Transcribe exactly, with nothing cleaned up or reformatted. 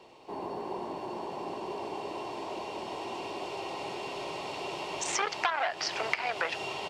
Sid Barrett from Cambridge.